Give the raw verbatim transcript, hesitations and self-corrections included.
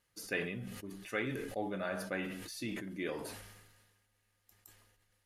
Sustaining with trade organized by Seeker Guild.